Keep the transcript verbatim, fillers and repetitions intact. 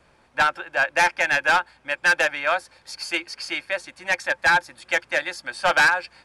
d'Air Canada, maintenant d'Avios. Ce qui s'est fait, c'est inacceptable, c'est du capitalisme sauvage,